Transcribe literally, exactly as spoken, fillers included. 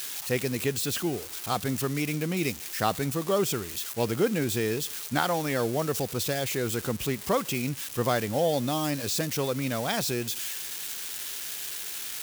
taking the kids to school, hopping from meeting to meeting, shopping for groceries. Well, the good news is, not only are wonderful pistachios a complete protein, providing all nine essential amino acids,